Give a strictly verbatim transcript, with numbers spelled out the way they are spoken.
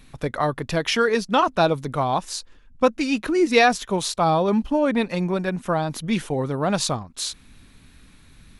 Gothic architecture is not that of the Goths, but the ecclesiastical style employed in England and France before the Renaissance.